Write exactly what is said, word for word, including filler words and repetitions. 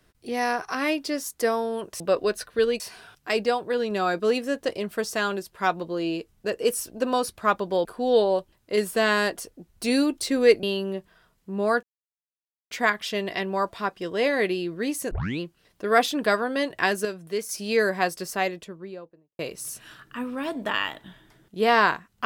Yeah, I just don't. But what's really, I don't really know. I believe that the infrasound is probably, that it's the most probable. Cool is that due to it being more traction and more popularity recently, the Russian government, as of this year, has decided to reopen the case. I read that. Yeah.